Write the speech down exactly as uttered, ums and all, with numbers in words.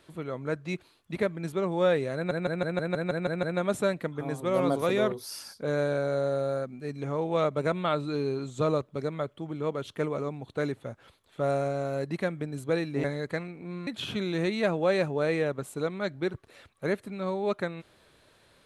في العملات دي دي كان بالنسبه له هوايه. يعني انا انا انا انا انا, أنا, أنا, أنا, أنا مثلا كان اه بالنسبه لي وانا جمع صغير الفلوس. آه اللي هو بجمع ز- الزلط، بجمع الطوب اللي هو باشكال والوان مختلفه. فدي كان بالنسبه لي اللي يعني كان مش اللي هي هوايه هوايه، بس لما كبرت عرفت ان هو كان